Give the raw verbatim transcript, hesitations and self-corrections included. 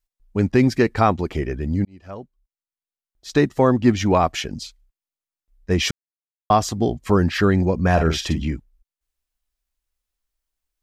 When things get complicated and you need help, State Farm gives you options. They show possible for ensuring what matters to you.